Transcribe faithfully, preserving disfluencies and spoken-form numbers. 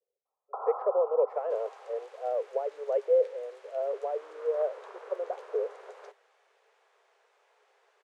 Big Trouble in Little China, and uh, why you like it, and uh, why you uh, keep coming back to it.